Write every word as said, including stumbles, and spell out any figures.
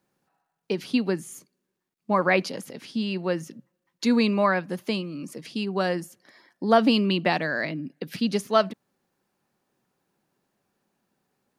if he was more righteous, if he was doing more of the things, if he was loving me better, and if he just loved